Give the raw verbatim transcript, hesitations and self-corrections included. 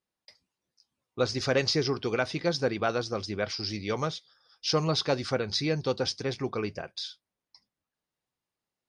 Les diferències ortogràfiques derivades dels diversos idiomes són les que diferencien totes tres localitats.